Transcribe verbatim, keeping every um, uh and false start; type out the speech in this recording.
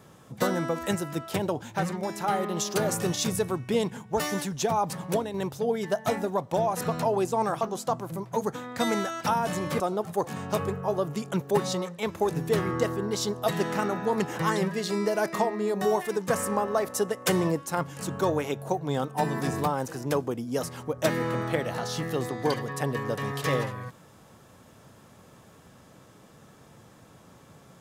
Burning both ends of the candle has her more tired and stressed than she's ever been. Working two jobs, one an employee, the other a boss, but always on her hustle, stop her from overcoming the odds and give on up for helping all of the unfortunate and poor. The very definition of the kind of woman I envision that I call me a more for the rest of my life till the ending of time. So go ahead, quote me on all of these lines, cause nobody else will ever compare to how she fills the world with tender love and care.